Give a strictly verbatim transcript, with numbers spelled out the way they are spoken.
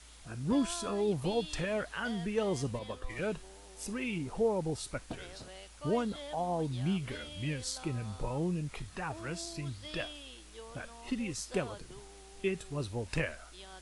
And Rousseau, Voltaire, and Beelzebub appeared, three horrible spectres, one all meagre, mere skin and bone, and cadaverous seemed death. That hideous skeleton, it was Voltaire.